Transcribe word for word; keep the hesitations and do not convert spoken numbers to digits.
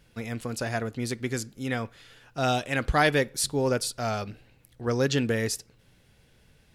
influence I had with music because, you know, uh, in a private school that's um, religion based,